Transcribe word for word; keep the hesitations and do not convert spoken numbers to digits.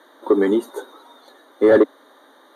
communiste et à